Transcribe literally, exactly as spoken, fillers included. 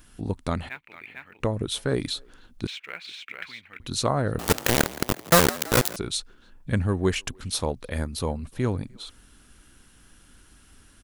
looked unhappily in her daughter's face, distress between her desire and her wish to consult Anne's own feelings.